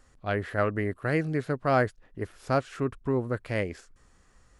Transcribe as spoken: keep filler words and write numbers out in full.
I shall be greatly surprised if such should prove the case.